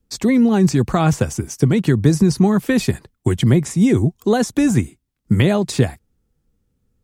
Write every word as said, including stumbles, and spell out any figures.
streamlines your processes to make your business more efficient, which makes you less busy. Mailcheck.